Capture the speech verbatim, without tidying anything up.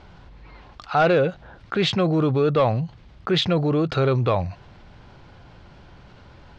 आरो कृष्णगुरुबो दं, कृष्णगुरु धोरोम दं।